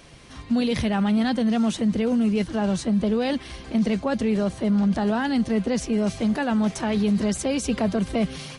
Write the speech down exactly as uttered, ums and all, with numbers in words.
Muy ligera. Mañana tendremos entre uno y diez grados en Teruel, entre cuatro y doce en Montalbán, entre tres y doce en Calamocha y entre seis y catorce